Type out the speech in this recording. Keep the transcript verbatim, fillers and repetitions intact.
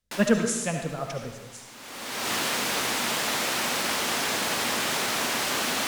Let her be sent about her business.